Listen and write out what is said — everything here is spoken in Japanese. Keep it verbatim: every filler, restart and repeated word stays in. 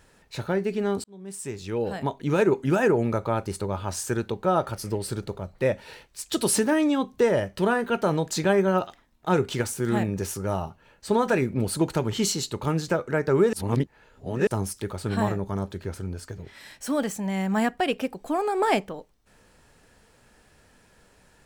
社会的なそのメッセージを、はいまあ、いわゆるいわゆる音楽アーティストが発するとか活動するとかってちょっと世代によって捉え方の違いがある気がするんですが、はい、そのあたりもすごく多分ひしひしと感じられた上でそのおねスタンスっていうかそういうのもあるのかなという気がするんですけど、はい、そうですね、まあ、やっぱり結構コロナ前と